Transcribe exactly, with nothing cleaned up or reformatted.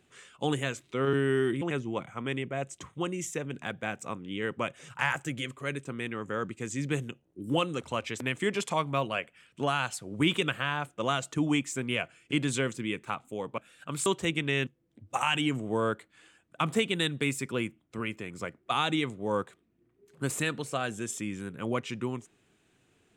Only has third. He only has what? How many at bats? twenty-seven at bats on the year. But I have to give credit to Manny Rivera because he's been one of the clutchest. And if you're just talking about like the last week and a half, the last two weeks, then yeah, he deserves to be a top four. But I'm still taking in body of work. I'm taking in basically three things, like body of work, the sample size this season, and what you're doing